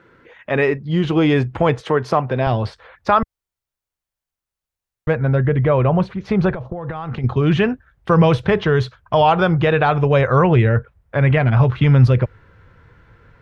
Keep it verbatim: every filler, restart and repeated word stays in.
and it usually is points towards something else. Tommy, and then they're good to go. It almost seems like a foregone conclusion for most pitchers. A lot of them get it out of the way earlier. And again, I hope humans like a